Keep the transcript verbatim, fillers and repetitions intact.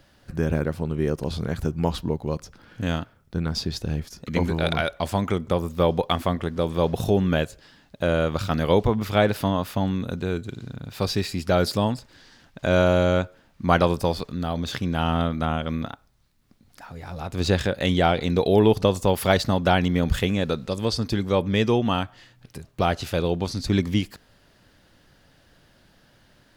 de redder van de wereld, als een echt het machtsblok wat ja. de nacisten heeft. Ik denk dat, afhankelijk dat het wel, aanvankelijk dat het wel begon met uh, we gaan Europa bevrijden van, van de, de fascistisch Duitsland. Uh, maar dat het als nou misschien na, na een nou ja, laten we zeggen een jaar in de oorlog, dat het al vrij snel daar niet meer om ging. Dat, dat was natuurlijk wel het middel, maar het, het plaatje verderop was natuurlijk wie